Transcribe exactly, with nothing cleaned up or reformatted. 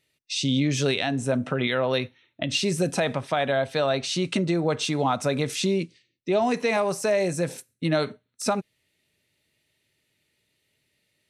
she usually ends them pretty early. And she's the type of fighter, I feel like she can do what she wants. Like if she, the only thing I will say is if, you know, some